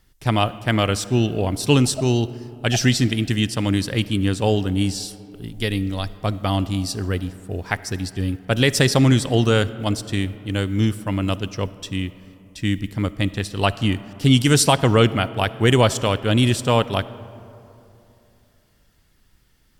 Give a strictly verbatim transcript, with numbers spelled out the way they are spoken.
came out, came out of school, or I'm still in school. I just recently interviewed someone who's eighteen years old and he's getting like bug bounties already for hacks that he's doing. But let's say someone who's older wants to, you know, move from another job to to become a pen tester like you. Can you give us like a roadmap? Like, where do I start? Do I need to start like